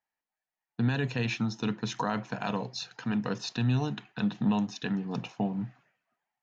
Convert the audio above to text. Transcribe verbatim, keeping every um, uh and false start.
The medications that are prescribed for adults come in both stimulant and non-stimulant form.